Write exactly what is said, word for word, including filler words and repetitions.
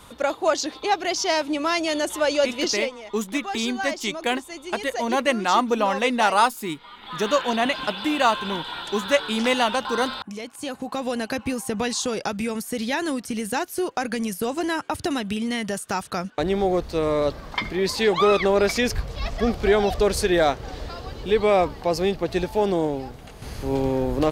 прохожих и обращая внимание на свое движение। उसदी टीम ते चीकण ਅਤੇ ਉਹਨਾਂ ਦੇ ਨਾਮ ਬੁਲਾਉਣ ਲਈ ਨਾਰਾਜ਼ ਸੀ ਜਦੋਂ ਉਹਨਾਂ ਨੇ ਅੱਧੀ ਰਾਤ ਨੂੰ ਉਸਦੇ ਈਮੇਲਾਂ ਦਾ ਤੁਰੰਤ Для тех, у кого накопился большой объем сырья на утилизацию, организована автомобильная доставка. Они могут привезти в город Новороссийск пункт приема вторсырья, либо позвонить по телефону в